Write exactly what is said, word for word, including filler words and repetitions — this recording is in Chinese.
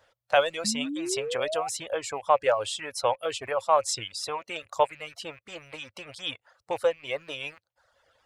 台湾流行疫情指挥中心二十五号表示，从二十六号起修订 COVID 十九 病例定义，不分年龄。